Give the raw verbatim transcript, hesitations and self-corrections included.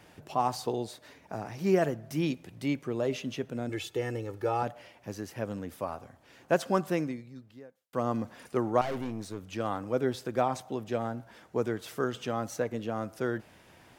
apostles. Uh, he had a deep, deep relationship and understanding of God as his heavenly Father. That's one thing that you get from the writings of John, whether it's the Gospel of John, whether it's First John, Second John, Third.